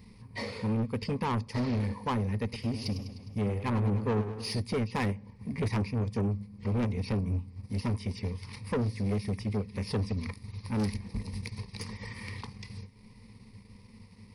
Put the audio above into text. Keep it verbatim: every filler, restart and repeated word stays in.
我们能够听到从你话语来的提醒，也让我们能够实践在日常生活中荣耀你的圣名。以上祈求，奉主耶稣基督的圣之名，阿们。